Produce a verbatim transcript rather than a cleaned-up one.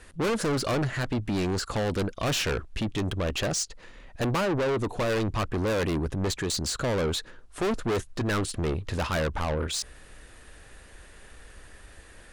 One of those unhappy beings called an usher peeped into my chest, and by way of acquiring popularity with the mistress and scholars, forthwith denounced me to the higher powers.